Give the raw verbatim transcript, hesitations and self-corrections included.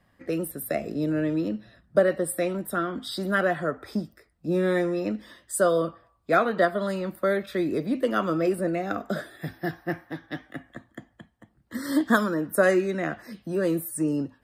things to say, you know what I mean? But at the same time, she's not at her peak, you know what I mean? So y'all are definitely in for a treat. If you think I'm amazing now, I'm going to tell you now, you ain't seen